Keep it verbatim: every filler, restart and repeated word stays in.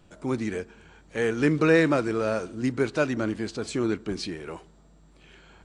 come dire, è l'emblema della libertà di manifestazione del pensiero.